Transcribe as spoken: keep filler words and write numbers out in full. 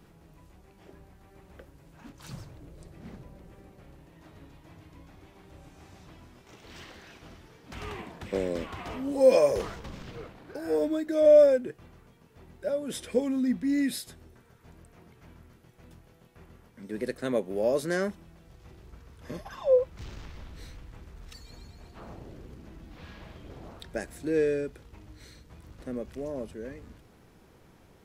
Uh, whoa! Oh my god! That was totally beast! Do we get to climb up walls now? Backflip! Climb up walls, right?